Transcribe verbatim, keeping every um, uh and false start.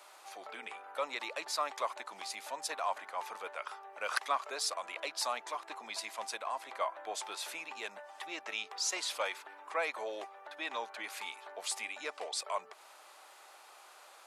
Voldoen nie, kan jy die Uitsaai Klagtekommissie van Suid-Afrika verwittig. Rig klagtes aan die Uitsaai Klagtekommissie van Suid-Afrika, posbus vier een twee drie ses vyf, Craig Hall twee nul twee vier of stuur die e-pos aan